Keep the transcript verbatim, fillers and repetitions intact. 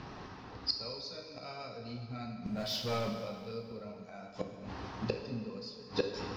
ސައުސަން އާ ރީހާން ނަޝްވާ ބައްދަލުކުރަން އައިކޮށް ޖަތިން ދުވަސް ވެއްޖެ